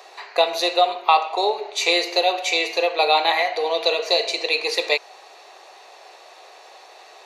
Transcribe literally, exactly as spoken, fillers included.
कम से कम आपको छः तरफ छः तरफ लगाना है, दोनों तरफ से अच्छी तरीके से पैक